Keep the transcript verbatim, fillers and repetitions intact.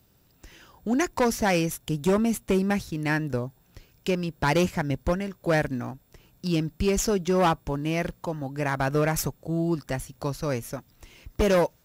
Una cosa es que yo me esté imaginando que mi pareja me pone el cuerno y empiezo yo a poner como grabadoras ocultas y cosas eso. Pero